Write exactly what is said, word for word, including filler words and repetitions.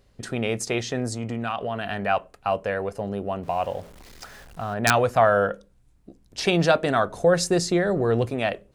Between aid stations, you do not want to end up out there with only one bottle. Uh, now with our change up in our course this year, we're looking at